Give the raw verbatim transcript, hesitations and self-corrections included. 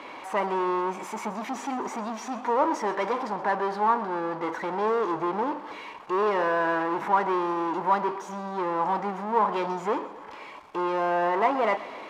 Ça les, c'est, c'est, difficile, c'est difficile pour eux, mais ça ne veut pas dire qu'ils n'ont pas besoin de, d'être aimés et d'aimer. Et euh, ils, vont à des, ils vont à des petits euh, rendez-vous organisés. Et euh, là, il y a la,